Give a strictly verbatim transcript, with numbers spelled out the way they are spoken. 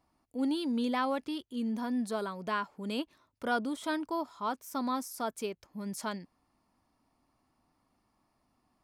उनी मिलावटी इन्धन जलाउँदा हुने प्रदूषणको हदसम्म सचेत हुन्छन्।